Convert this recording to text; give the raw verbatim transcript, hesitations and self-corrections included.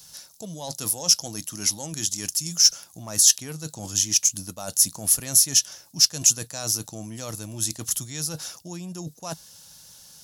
Como o Alta Voz, com leituras longas de artigos, o Mais Esquerda, com registros de debates e conferências, os Cantos da Casa, com o melhor da música portuguesa, ou ainda o quatro...